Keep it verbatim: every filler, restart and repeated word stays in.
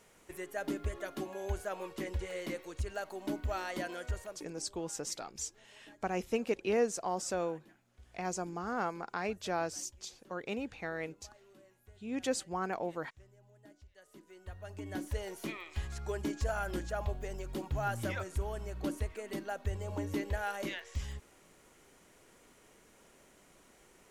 in the school systems. But I think it is also, as a mom, I just, or any parent, you just want to over.